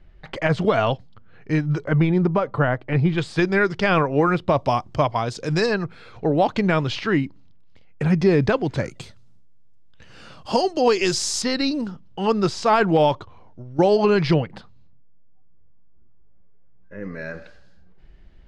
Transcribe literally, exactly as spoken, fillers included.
as well, in the, meaning the butt crack, and he's just sitting there at the counter ordering his Popeyes, and then we're walking down the street, and I did a double take. Homeboy is sitting on the sidewalk rolling a joint. Hey, man.